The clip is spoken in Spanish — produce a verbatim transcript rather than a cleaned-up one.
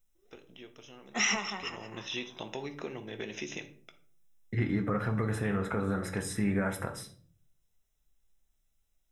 Pero yo personalmente hay cosas que no necesito tampoco y que no me benefician. Y, y, por ejemplo, ¿qué serían las cosas en las que sí gastas?